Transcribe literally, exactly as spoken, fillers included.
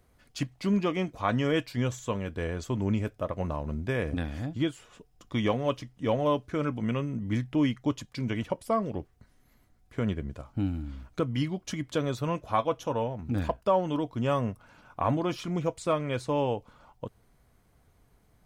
집중적인 관여의 중요성에 대해서 논의했다라고 나오는데 네. 이게 그 영어 영어 표현을 보면은 밀도 있고 집중적인 협상으로 표현이 됩니다. 음. 그러니까 미국 측 입장에서는 과거처럼 네. 탑다운으로 그냥 아무런 실무 협상에서